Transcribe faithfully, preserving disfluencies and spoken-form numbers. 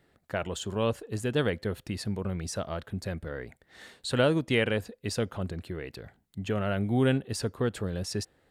Carlos Surroz is the director of Thyssen-Bornemisza Art Contemporary. Soledad Gutierrez is our content curator. John Aranguren is our curatorial assistant.